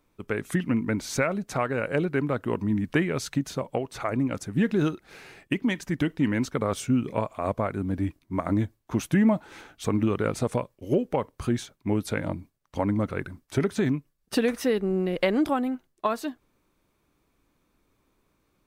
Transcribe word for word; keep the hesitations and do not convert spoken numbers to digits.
bag filmen, men særligt takker jeg alle dem, der har gjort mine idéer, skitser og tegninger til virkelighed. Ikke mindst de dygtige mennesker, der har syet og arbejdet med de mange kostymer. Sådan lyder det altså for Robert-prismodtageren, dronning Margrethe. Tillykke til hende. Tillykke til den anden dronning også.